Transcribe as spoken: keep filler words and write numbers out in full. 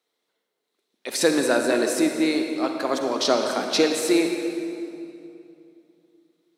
הפסד מזעזע לסיטי, רק כבשנו רק שער אחד. צ'לסי,